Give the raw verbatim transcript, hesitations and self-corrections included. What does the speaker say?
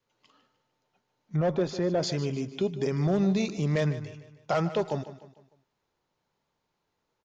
Nótese la similitud de Mundi y Mendi, tanto como